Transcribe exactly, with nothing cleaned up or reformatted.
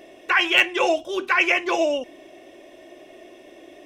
ใจเย็นอยู่กูใจเย็นอยู่